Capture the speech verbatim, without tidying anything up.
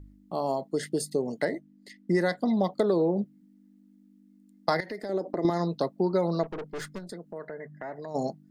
పుష్పిస్తూ ఉంటాయి. ఈ రకం మొక్కలు పగటి కాల ప్రమాణం తక్కువగా ఉన్నప్పుడు పుష్పించకపోవటానికి కారణం